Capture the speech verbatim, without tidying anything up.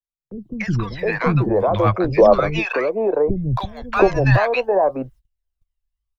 Es considerado junto a Francisco de Aguirre como padre de la